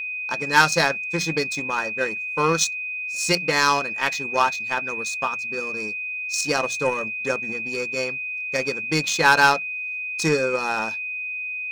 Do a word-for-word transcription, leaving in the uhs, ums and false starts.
I can now say I've officially been to my very first sit down and actually watch and have no responsibility Seattle Storm W N B A game. Gotta give a big shout out to uh,